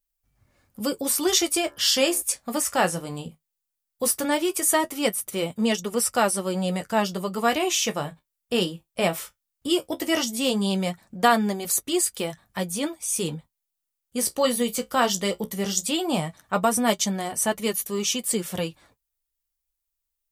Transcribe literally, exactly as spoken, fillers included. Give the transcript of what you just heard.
Вы услышите шесть высказываний. Установите соответствие между высказываниями каждого говорящего A, F и утверждениями, данными в списке один семь. Используйте каждое утверждение, обозначенное соответствующей цифрой,